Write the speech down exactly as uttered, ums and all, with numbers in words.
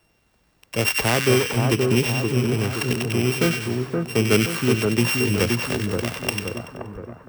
Das Kabel endet nicht in einer Steckdose, sondern führt dich in das Kabel.